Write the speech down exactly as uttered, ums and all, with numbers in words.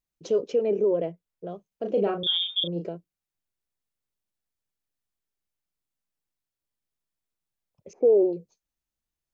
c'è, c'è un errore, no? Quante danno, amica? Sei.